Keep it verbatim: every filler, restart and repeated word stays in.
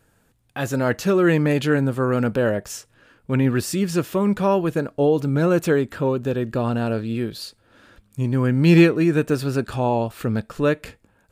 As an artillery major in the Verona barracks, when he receives a phone call with an old military code that had gone out of use, he knew immediately that this was a call from a clique